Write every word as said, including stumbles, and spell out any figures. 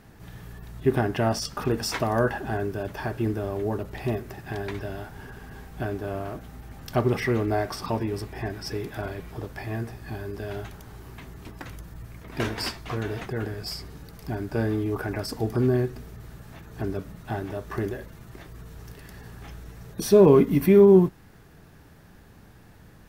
you can just click start and uh, type in the word paint, and uh, and uh, I'm going to show you next how to use a paint. See, I put a paint, and uh, it's, there, it, there it is, and then you can just open it and uh, and uh, print it. So if you